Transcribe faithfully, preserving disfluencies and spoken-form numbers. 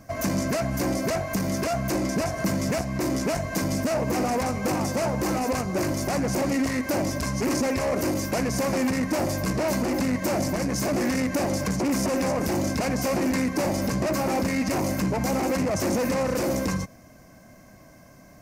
Toda la banda, toda la banda, baile sonidito, sí señor, baile sonidito, comprimito, baile sonidito, sí señor, baile sonidito, con maravilla, con maravilla, sí señor.